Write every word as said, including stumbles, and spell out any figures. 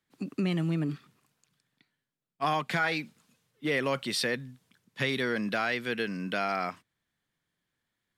men and women? Okay, yeah, like you said, Peter and David and uh,